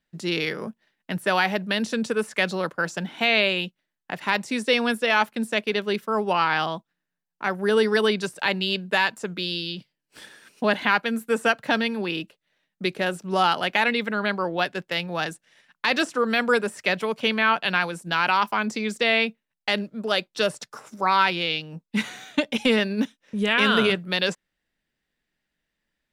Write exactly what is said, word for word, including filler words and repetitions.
do. And so I had mentioned to the scheduler person, hey, I've had Tuesday and Wednesday off consecutively for a while. I really, really just, I need that to be what happens this upcoming week because blah, like I don't even remember what the thing was. I just remember the schedule came out and I was not off on Tuesday and like just crying in, yeah. in the administration.